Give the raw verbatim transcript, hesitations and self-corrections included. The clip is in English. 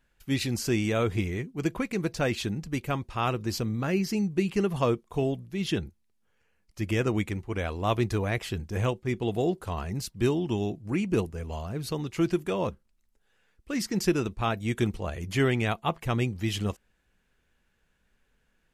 Vision C E O here with a quick invitation to become part of this amazing beacon of hope called Vision. Together we can put our love into action to help people of all kinds build or rebuild their lives on the truth of God. Please consider the part you can play during our upcoming Vision of